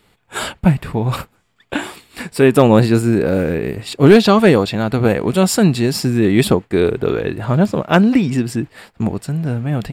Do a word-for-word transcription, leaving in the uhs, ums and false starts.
拜托。所以这种东西就是呃，我觉得消费有钱啊，对不对？我知道圣洁石有一首歌，对不对？好像什么安利是不是？什么我真的没有听